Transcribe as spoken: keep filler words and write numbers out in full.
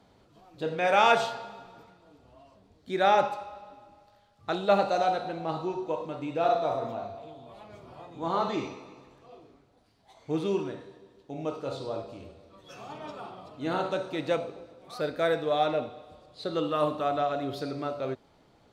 जब मेराज की रात अल्लाह ताला ने अपने महबूब को अपना दीदार अता फरमाया, वहां भी हुजूर ने उम्मत का सवाल किया। यहाँ तक कि जब सरकार दो आलम सल्लल्लाहु ताला अलैहि वसल्लम का